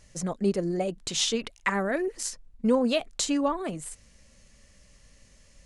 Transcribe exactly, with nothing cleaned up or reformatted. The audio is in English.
does not need a leg to shoot arrows, nor yet two eyes.